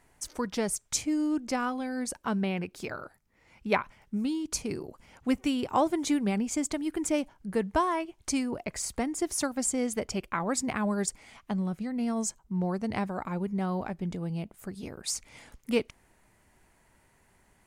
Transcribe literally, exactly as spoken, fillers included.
for just two dollars a manicure. Yeah, me too. With the Olive and June Mani system, you can say goodbye to expensive services that take hours and hours and love your nails more than ever. I would know. I've been doing it for years. Get